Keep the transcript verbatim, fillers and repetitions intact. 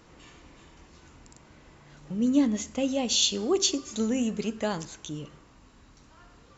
у меня настоящие очень злые британские